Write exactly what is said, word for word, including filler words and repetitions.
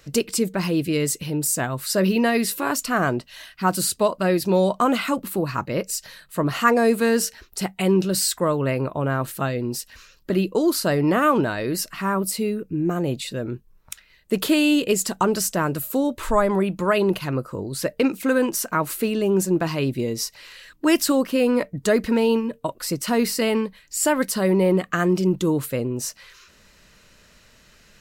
addictive behaviours himself, so he knows firsthand how to spot those more unhelpful habits, from hangovers to endless scrolling on our phones. But he also now knows how to manage them. The key is to understand the four primary brain chemicals that influence our feelings and behaviours. We're talking dopamine, oxytocin, serotonin and endorphins.